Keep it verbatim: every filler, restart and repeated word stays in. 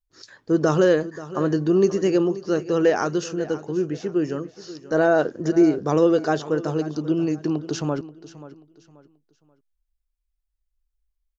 তো তাহলে আমাদের দুর্নীতি থেকে মুক্ত থাকতে হলে আদর্শ নেতার খুবই বেশি প্রয়োজন। তারা যদি ভালোভাবে কাজ করে তাহলে কিন্তু দুর্নীতি মুক্ত সমাজ মুক্ত সমাজ মুক্ত সমাজ